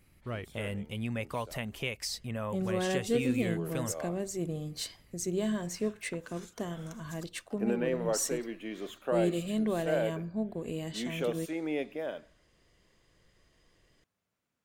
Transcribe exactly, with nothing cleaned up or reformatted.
Right. And and you make all ten kicks, you know, when it's just you, you're feeling in the name of our Savior Jesus Christ, who said, "You shall see me again."